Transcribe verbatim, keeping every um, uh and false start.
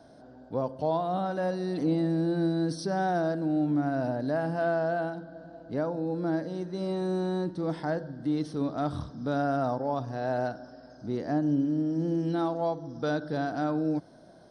وقال الإنسان ما لها يومئذ تحدث أخبارها بأن ربك أوحى